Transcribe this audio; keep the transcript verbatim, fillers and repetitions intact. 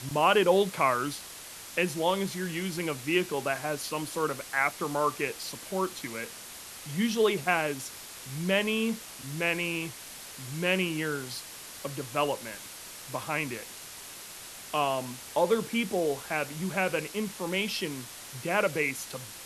modded old cars, as long as you're using a vehicle that has some sort of aftermarket support to it, usually has many, many, many years of development behind it. Um, other people have, you have an information database to